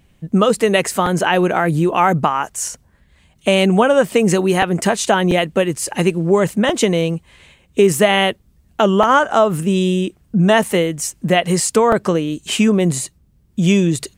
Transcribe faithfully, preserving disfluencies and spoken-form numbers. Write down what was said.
most index funds, I would argue, are bots. And one of the things that we haven't touched on yet, but it's, I think, worth mentioning, is that a lot of the methods that historically humans used